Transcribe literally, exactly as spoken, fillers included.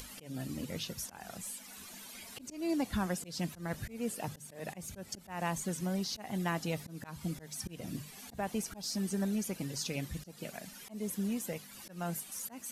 Gimlin Leadership Styles. Continuing the conversation from our previous episode, I spoke to badasses Melisha and Nadia from Gothenburg, Sweden, about these questions in the music industry in particular. And is music the most sex